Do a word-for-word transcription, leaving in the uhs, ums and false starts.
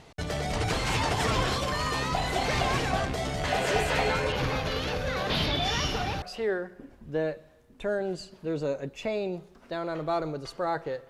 Here that turns, there's a, a chain down on the bottom with the sprocket